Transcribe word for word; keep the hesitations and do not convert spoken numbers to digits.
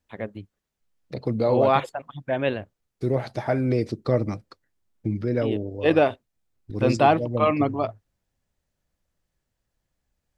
الحاجات دي. تاكل بقى هو وبعد كده احسن واحد بيعملها. تروح تحلي في الكرنك، قنبله ايه إيه و... ده؟ ده ورز انت عارف بلبن الكرنك كده. بقى.